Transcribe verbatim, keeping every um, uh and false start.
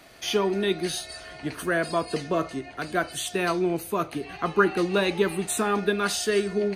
Show niggas your crab out the bucket. I got the style on, fuck it. I break a leg every time, then I say who